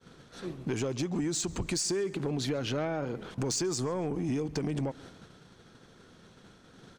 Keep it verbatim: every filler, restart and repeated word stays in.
Eu já digo isso porque sei que vamos viajar, vocês vão, e eu também de uma